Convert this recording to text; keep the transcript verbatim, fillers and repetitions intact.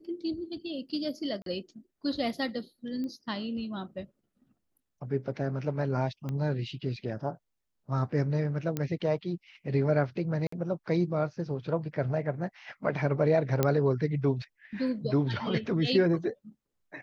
लेकिन तीनों जगह एक ही जैसी लग रही थी, कुछ ऐसा डिफरेंस था ही नहीं वहाँ पे। अभी पता है मतलब मैं लास्ट मंथ ना ऋषिकेश गया था. वहां पे हमने मतलब वैसे क्या है कि रिवर राफ्टिंग मैंने मतलब कई बार से सोच रहा हूँ कि करना है करना है, बट हर बार यार घर वाले बोलते हैं कि डूब डूब डूब जाओगे, जाओगे तो इसी यही वजह से